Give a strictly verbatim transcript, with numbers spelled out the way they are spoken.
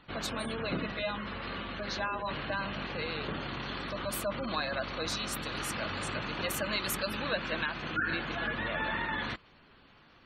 Aš maniau, kaip ėjom, važiavom ten, tai tokio savumo ir atpažįsti viską, viską. Taip nesenai viskas buvę, tie metai greitai pradėjo.